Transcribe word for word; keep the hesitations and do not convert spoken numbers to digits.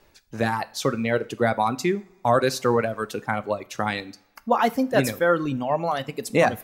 that sort of narrative to grab onto, artist or whatever, to kind of like try and... Well, I think that's you know, fairly normal, and I think it's part yeah. of